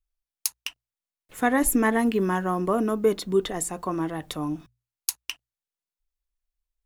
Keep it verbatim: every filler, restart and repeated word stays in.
Faras ma rangi ma rombo nobet but asako maratong'.